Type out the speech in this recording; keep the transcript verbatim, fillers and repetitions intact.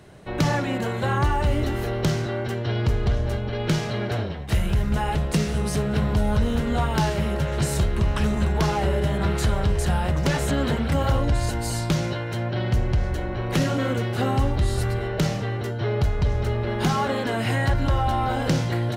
Buried alive, paying my dues in the morning light, super glued wired and I'm tongue-tied, wrestling ghosts, pillar to post, heart in a headlock.